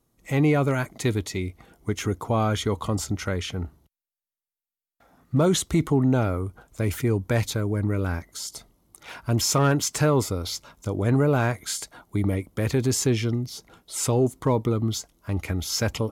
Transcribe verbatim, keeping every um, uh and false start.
any other activity which requires your concentration. Most people know they feel better when relaxed, and science tells us that when relaxed, we make better decisions, solve problems, and can settle